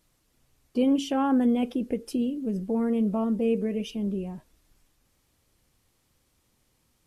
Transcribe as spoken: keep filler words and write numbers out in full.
Dinshaw Maneki Petit was born in Bombay, British India.